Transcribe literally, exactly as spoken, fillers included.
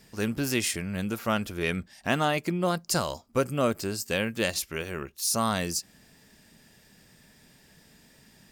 in position in the front of him, and I could not tell but notice their desperate size.